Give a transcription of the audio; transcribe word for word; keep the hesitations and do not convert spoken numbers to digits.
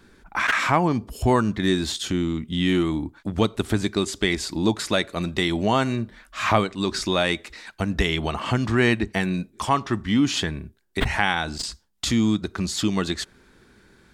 how important it is to you what the physical space looks like on day one, how it looks like on day one hundred, and contribution it has to the consumer's experience.